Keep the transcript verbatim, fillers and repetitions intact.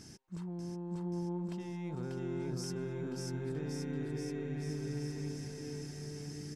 vous qui